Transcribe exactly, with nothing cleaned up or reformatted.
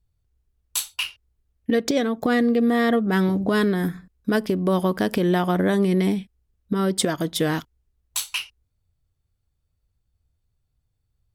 Lutino kwan gimaro bango gwana ma kiboko ka kiloko rangine ma ocwak ocwak.